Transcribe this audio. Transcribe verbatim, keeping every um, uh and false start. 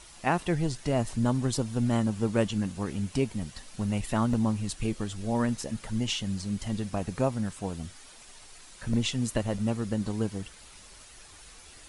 After his death, numbers of the men of the regiment were indignant when they found among his papers warrants and commissions intended by the governor for them, commissions that had never been delivered.